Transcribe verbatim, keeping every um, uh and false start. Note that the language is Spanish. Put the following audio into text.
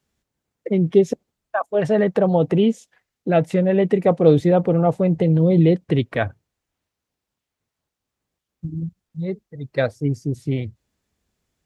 ¿En qué se basa la fuerza electromotriz? La acción eléctrica producida por una fuente no eléctrica. No eléctrica, sí, sí, sí.